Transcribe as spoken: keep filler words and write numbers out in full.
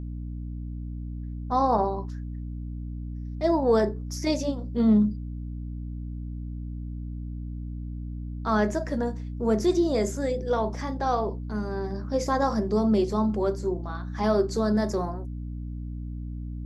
哦，哎，我最近嗯。啊，这可能我最近也是老看到，嗯、会刷到很多美妆博主嘛，还有做那种